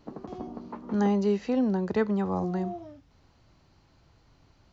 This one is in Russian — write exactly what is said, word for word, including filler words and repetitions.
найди фильм на гребне волны